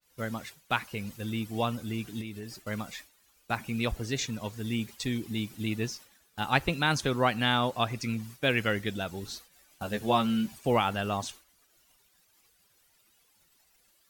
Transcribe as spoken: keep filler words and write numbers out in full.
very much backing the League One league leaders, very much backing the opposition of the League Two league leaders. Uh, I think Mansfield right now are hitting very, very good levels. Uh, they've won four out of their last